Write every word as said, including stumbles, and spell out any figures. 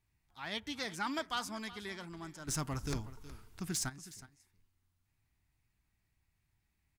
IIT के exam में पास होने के लिए अगर हनुमान चालीसा पढ़ते हो तो फिर साइंस